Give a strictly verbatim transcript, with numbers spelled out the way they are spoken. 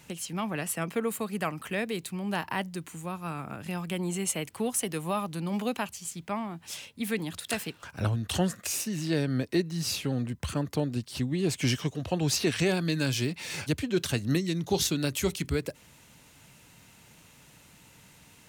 Effectivement, voilà, c'est un peu l'euphorie dans le club et tout le monde a hâte de pouvoir euh, réorganiser cette course et de voir de nombreux participants y venir, tout à fait. Alors, une trente-sixième édition du Printemps des Kiwis, est-ce que j'ai cru comprendre aussi réaménagée ? Il n'y a plus de trail, mais il y a une course nature qui peut être